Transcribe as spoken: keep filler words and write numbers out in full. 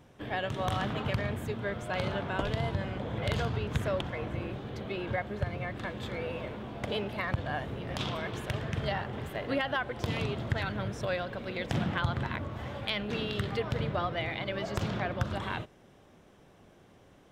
Incredible. I think everyone's super excited about it, and it'll be so crazy to be representing our country and in Canada even more. So yeah, excited. We had the opportunity to play on home soil a couple of years ago in Halifax, and we did pretty well there, and it was just incredible to have